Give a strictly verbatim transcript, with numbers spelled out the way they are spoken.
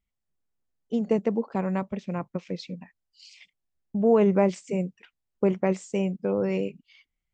Intente buscar una persona profesional. Vuelva al centro, vuelva al centro de,